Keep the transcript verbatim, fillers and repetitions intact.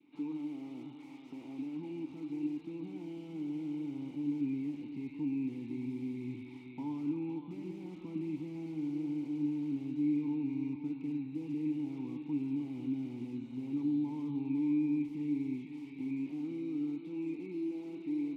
سألهم خزنتها ألم يأتكم نذير قالوا بلى قد جاءنا نذير فكذبنا وقلنا ما نزل الله من شيء إن